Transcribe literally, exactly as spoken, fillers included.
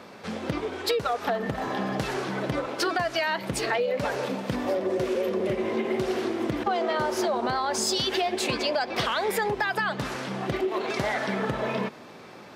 聚宝盆，祝大家财源满溢。这位呢是我们哦西天取经的唐僧大藏。